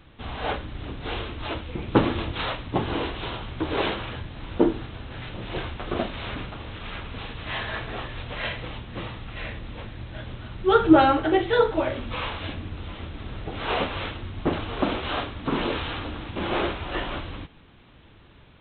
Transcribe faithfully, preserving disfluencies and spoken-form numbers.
Look, Mom, I'm a silkworm.